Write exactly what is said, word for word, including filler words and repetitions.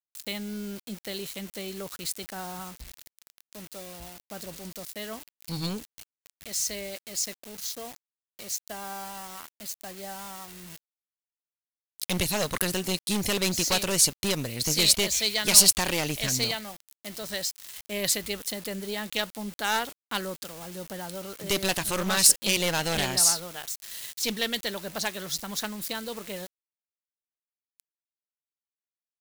inteligente y logística cuatro punto cero. Uh-huh. Ese, ese curso está, está ya empezado, porque es del quince al veinticuatro sí. de septiembre, es decir, sí, este ya, ya no, se está realizando. Ese ya no. Entonces, eh, se, se tendrían que apuntar al otro, al de operador eh, de plataformas elevadoras. elevadoras. Simplemente lo que pasa es que los estamos anunciando porque